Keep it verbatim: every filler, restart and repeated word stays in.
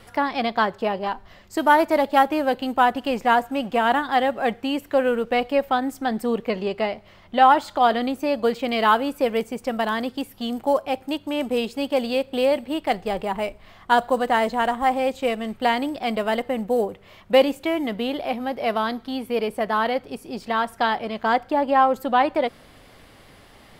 का इनेकाद किया गया। सूबाई तरक्याती वर्किंग पार्टी के इजलास में ग्यारह अरब अड़तीस करोड़ रुपए के फंड्स मंजूर कर लिए गए। लॉर्ड्स कॉलोनी से गुलशन रावी सीवरेज सिस्टम बनाने की स्कीम को एक्निक में भेजने के लिए क्लियर भी कर दिया गया है। आपको बताया जा रहा है chairman planning and development board barrister Nabeel Ahmad ऐवान की ज़ेर सदारत इस इजलास का इनेकाद किया गया और सूबाई तरक्की